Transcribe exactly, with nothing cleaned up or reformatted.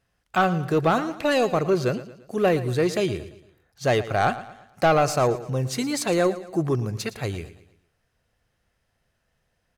आं गोबां फ्लाइअभारफोरजों गुलाय-गुजाय जायो, जायफ्रा डालासआव मोनसेनि सायाव गुबुन मोनसे थायो।